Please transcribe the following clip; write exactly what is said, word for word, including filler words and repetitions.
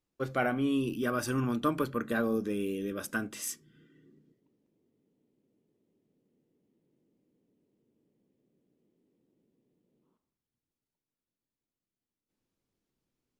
Pues para mí ya va a ser un montón, pues porque hago de, de bastantes.